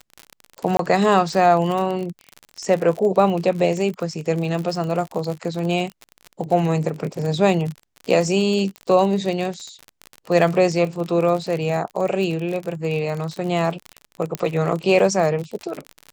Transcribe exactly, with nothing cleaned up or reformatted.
como que, ajá, o sea, uno se preocupa muchas veces y pues sí terminan pasando las cosas que soñé o como interpreté ese sueño. Y así todos mis sueños pudieran predecir el futuro sería horrible, preferiría no soñar porque pues yo no quiero saber el futuro.